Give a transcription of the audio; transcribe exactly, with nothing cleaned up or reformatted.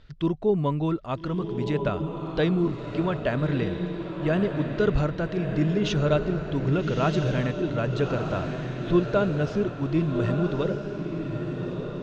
तुर्को मंगोल आक्रमक विजेता तैमूर किंवा टॅमरलेन याने उत्तर भारतातील दिल्ली शहरातील तुघलक राजघराण्यातील राज्यकर्ता सुलतान नसीर उदिन महमूदवर